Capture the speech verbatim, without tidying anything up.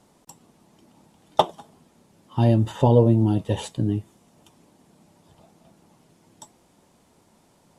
I am following my destiny.